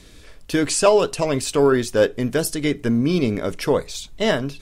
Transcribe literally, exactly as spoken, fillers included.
to excel at telling stories that investigate the meaning of choice, and